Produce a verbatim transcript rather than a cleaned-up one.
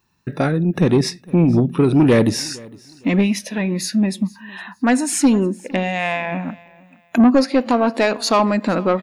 interesse em outras mulheres. É bem estranho isso mesmo. Mas assim, é... uma coisa que eu estava até só aumentando agora,